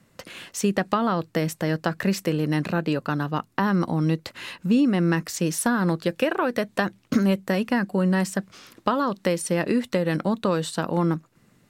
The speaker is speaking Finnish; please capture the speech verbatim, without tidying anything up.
siitä palautteesta, jota kristillinen radiokanava M on nyt viimemmäksi saanut. Ja kerroit, että, että ikään kuin näissä palautteissa ja yhteydenotoissa on